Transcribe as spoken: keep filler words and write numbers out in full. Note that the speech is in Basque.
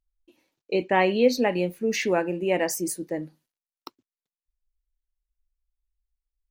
eta iheslarien fluxua geldiarazi zuten.